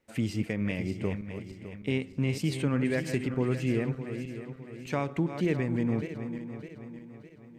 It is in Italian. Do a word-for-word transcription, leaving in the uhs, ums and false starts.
fisica in merito. E ne esistono diverse tipologie? Ciao a tutti e benvenuti.